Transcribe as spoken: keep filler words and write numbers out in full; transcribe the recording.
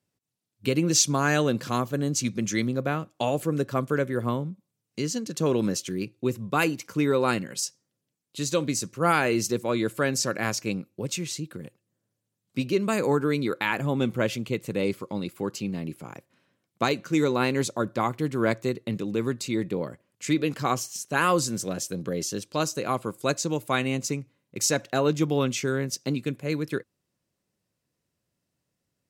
Getting the smile and confidence you've been dreaming about, all from the comfort of your home, isn't a total mystery with Byte clear aligners. Just don't be surprised if all your friends start asking, what's your secret? Begin by ordering your at-home impression kit today for only fourteen ninety-five dollars. Byte clear aligners are doctor-directed and delivered to your door. Treatment costs thousands less than braces, plus they offer flexible financing, accept eligible insurance, and you can pay with your